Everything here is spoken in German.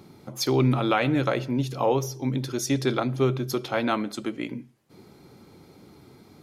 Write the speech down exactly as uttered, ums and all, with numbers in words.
Aktionen alleine reichen nicht aus, um interessierte Landwirte zur Teilnahme zu bewegen.